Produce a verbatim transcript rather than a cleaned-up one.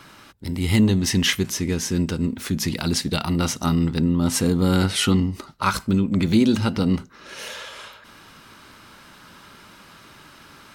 Wenn die Hände ein bisschen schwitziger sind, dann fühlt sich alles wieder anders an. Wenn man selber schon acht Minuten gewedelt hat, dann